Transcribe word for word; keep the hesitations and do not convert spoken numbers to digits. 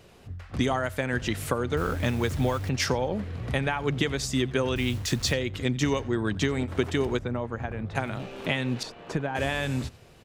the R F energy further and with more control, and that would give us the ability to take and do what we were doing, but do it with an overhead antenna. And to that end,